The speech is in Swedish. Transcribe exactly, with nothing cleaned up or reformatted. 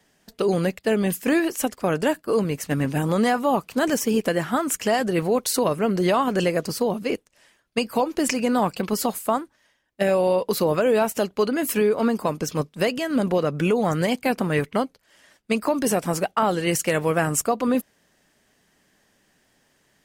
och onykter. Min fru satt kvar och drack och umgicks med min vän. Och när jag vaknade så hittade jag hans kläder i vårt sovrum där jag hade legat och sovit. Min kompis ligger naken på soffan och, och sover. Och jag har ställt både min fru och min kompis mot väggen. Men båda blånekar att de har gjort något. Min kompis sa att han ska aldrig riskera vår vänskap. Och min